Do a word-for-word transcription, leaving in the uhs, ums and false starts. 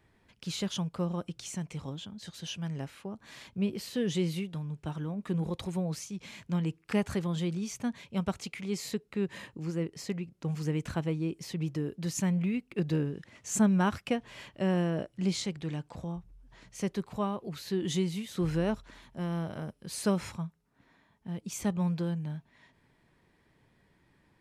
qui cherche encore et qui s'interroge sur ce chemin de la foi. Mais ce Jésus dont nous parlons, que nous retrouvons aussi dans les quatre évangélistes, et en particulier ce que vous avez, celui dont vous avez travaillé, celui de, de Saint Luc, de Saint Marc, euh, l'échec de la croix, cette croix où ce Jésus sauveur euh, s'offre, euh, il s'abandonne.